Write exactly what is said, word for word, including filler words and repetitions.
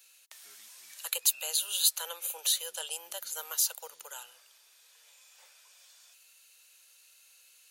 Aquests pesos estan en funció de l'índex de massa corporal.